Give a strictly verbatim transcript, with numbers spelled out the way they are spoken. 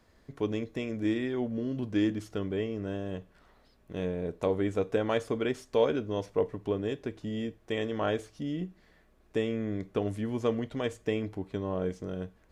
poder entender o mundo deles também, né? É, talvez até mais sobre a história do nosso próprio planeta, que tem animais que têm, estão vivos há muito mais tempo que nós, né?